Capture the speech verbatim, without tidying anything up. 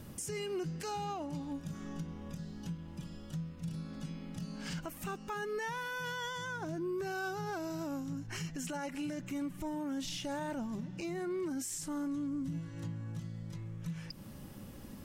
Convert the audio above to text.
seem to go. I thought by now, no, it's like looking for a shadow in the sun.